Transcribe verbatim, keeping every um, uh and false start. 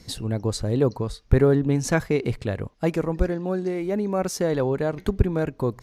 Es una cosa de locos, pero el mensaje es claro. Hay que romper el molde y animarse a elaborar tu primer cóctel